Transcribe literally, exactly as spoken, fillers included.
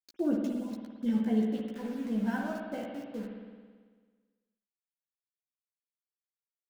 Último, los calificaron de vagos terrícolas.